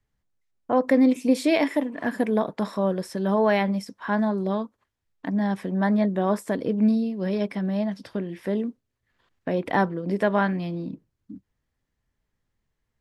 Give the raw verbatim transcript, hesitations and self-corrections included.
هو كان الكليشيه اخر اخر لقطة خالص، اللي هو يعني سبحان الله، انا في المانيال بوصل ابني وهي كمان هتدخل الفيلم فيتقابلوا، دي طبعا يعني.